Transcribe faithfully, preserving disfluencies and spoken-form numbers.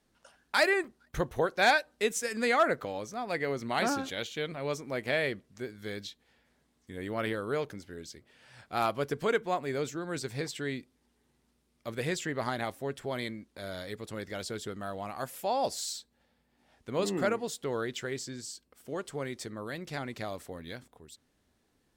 I didn't purport that. It's in the article. It's not like it was my uh, suggestion. I wasn't like, hey, Vig, you know, you want to hear a real conspiracy. Uh, but to put it bluntly, those rumors of history, of the history behind how four twenty and uh, April twentieth got associated with marijuana are false. The most mm. credible story traces four twenty to Marin County, California, of course,